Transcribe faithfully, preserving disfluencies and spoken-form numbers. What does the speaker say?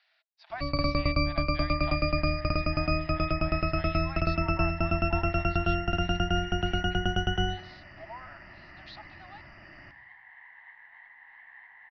Suffice it to say, it's been a very tough year for Instagram. Anyways, are you like some of our loyal followers on social media? Yes? Or is there something I like?